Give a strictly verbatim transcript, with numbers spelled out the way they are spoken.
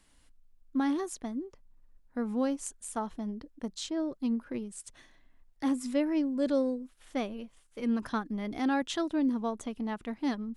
My husband," her voice softened, the chill increased, "has very little faith in the continent, and our children have all taken after him